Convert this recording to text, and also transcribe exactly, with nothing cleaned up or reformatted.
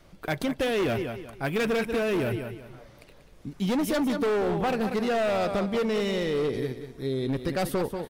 Aquí en T V I A, aquí lateral T V I A. Y en ese ámbito, Vargas quería también, eh, eh, en este caso,